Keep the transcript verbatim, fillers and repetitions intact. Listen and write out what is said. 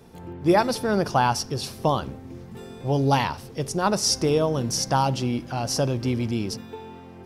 The atmosphere in the class is fun. We'll laugh. It's not a stale and stodgy uh, set of D V Ds.